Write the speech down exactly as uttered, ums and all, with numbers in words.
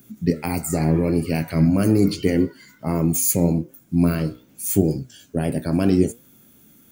the ads that are running here. I can manage them um, from my phone, right? I can manage it